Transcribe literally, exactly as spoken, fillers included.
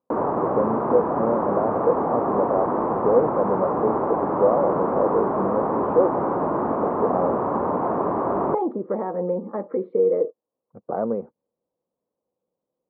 things that parent and I are talking about today, and in my Facebook as well, and with others in the show. Thank you, Helen. Thank you for having me. I appreciate it. Finally.